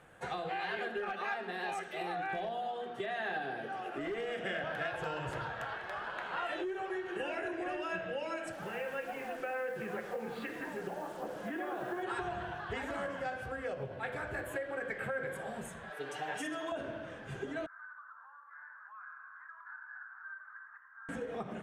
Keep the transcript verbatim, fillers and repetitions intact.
A lavender eye mask and ball gag. Yeah, that's awesome. And you don't even Warren, you know what? Warren's playing like he's embarrassed. He's like, oh shit, this is awesome. You know, I, he's already got three of them. I got that same one at the crib. It's awesome. Fantastic. You know what? You know